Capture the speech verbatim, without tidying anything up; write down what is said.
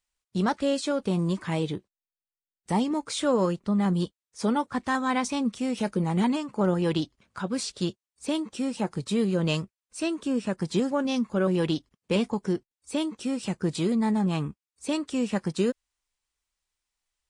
今定商店に変える。材木商を営み、その傍らせんきゅうひゃくななねん頃より株式、せんきゅうひゃくじゅうよねん、せんきゅうひゃくじゅうごねん頃より米国、せんきゅうひゃくじゅうななねん、せんきゅうひゃくじゅう